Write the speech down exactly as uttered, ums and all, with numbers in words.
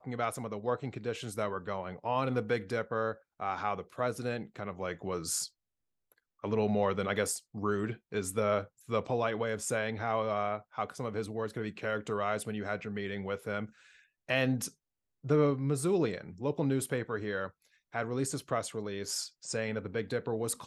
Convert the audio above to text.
about some of the working conditions that were going on in the Big Dipper, uh, how the president kind of like was a little more than, I guess, rude is the the polite way of saying how uh, how some of his words going to be characterized when you had your meeting with him. And the Missoulian, local newspaper here, had released this press release saying that the Big Dipper was